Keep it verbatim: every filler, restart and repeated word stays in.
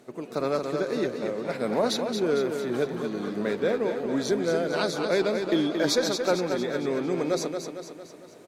كل قرارات فدائية ونحن نواصل في هذا الميدان ويلزمنا نعزو أيضا الأساس القانوني لأنه نوم النصر